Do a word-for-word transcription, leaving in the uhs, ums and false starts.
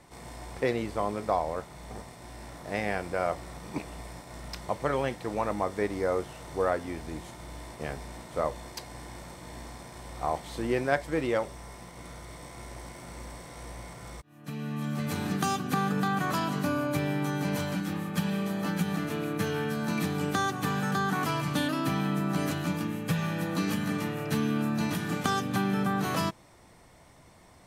pennies on the dollar. And uh, I'll put a link to one of my videos where I use these in. So I'll see you in the next video.